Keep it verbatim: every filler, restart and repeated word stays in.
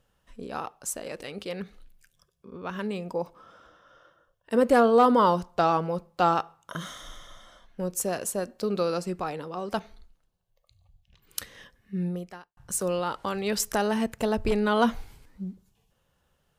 Ja se jotenkin vähän niinku, en mä tiedä lamauttaa, mutta, mutta se, se tuntuu tosi painavalta. Mitä sulla on just tällä hetkellä pinnalla?